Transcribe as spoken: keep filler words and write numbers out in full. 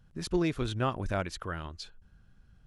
This belief was not without its grounds.